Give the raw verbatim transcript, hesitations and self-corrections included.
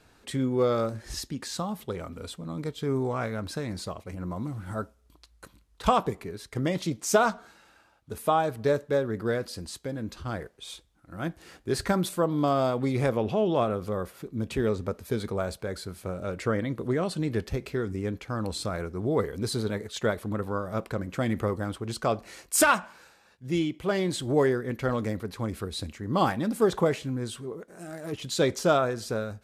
To uh, speak softly on this one, I'll get to why I'm saying softly in a moment. Our topic is Comanche Tsa, the five deathbed regrets and spinning tires. All right. This comes from, uh, we have a whole lot of our f- materials about the physical aspects of uh, uh, training, but we also need to take care of the internal side of the warrior. And this is an extract from one of our upcoming training programs, which is called Tsa, the Plains Warrior Internal Game for the twenty-first Century Mind. And the first question is, I should say, Tsa is uh,